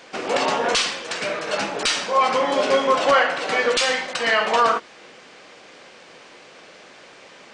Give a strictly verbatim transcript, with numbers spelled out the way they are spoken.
Boy, move, move quick. Get the bait, damn work.